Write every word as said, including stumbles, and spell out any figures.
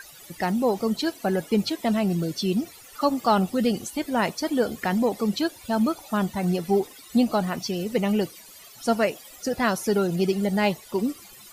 Cán bộ công chức và Luật viên chức năm hai nghìn không trăm mười chín không còn quy định xếp loại chất lượng cán bộ công chức theo mức hoàn thành nhiệm vụ nhưng còn hạn chế về năng lực. Do vậy, dự thảo sửa đổi nghị định lần này cũng